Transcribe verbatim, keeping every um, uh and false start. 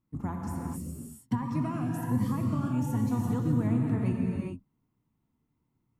Practices. Pack your bags with high-quality essentials you'll be wearing for baby.